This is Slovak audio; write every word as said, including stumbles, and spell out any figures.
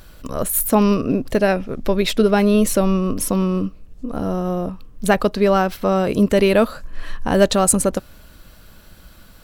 Som teda po vyštudovaní som, som uh, zakotvila v interiéroch a začala som sa to